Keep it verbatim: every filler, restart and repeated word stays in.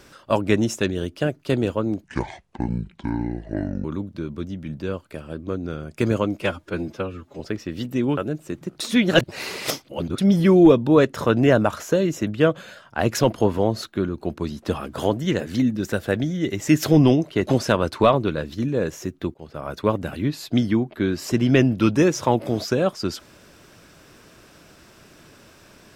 organiste américain Cameron Carpenter, au look de bodybuilder Cameron Carpenter. Je vous conseille que ces vidéos internet, c'était Milhaud a beau être né à Marseille, c'est bien à Aix-en-Provence que le compositeur a grandi, la ville de sa famille, et c'est son nom qui est conservatoire de la ville. C'est au conservatoire Darius Milhaud que Célimène Daudet sera en concert ce soir.